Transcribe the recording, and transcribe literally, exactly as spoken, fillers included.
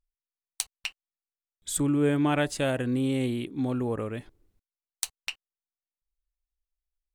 Sulwe marachar ni ei moluorore